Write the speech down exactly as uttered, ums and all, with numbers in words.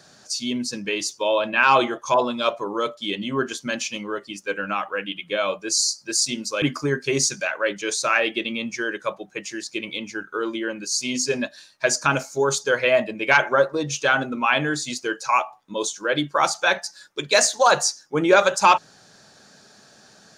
teams in baseball, and now you're calling up a rookie, and you were just mentioning rookies that are not ready to go. This this seems like a clear case of that, right? Josiah getting injured, a couple pitchers getting injured earlier in the season has kind of forced their hand, and they got Rutledge down in the minors. He's their top most ready prospect, but guess what? When you have a top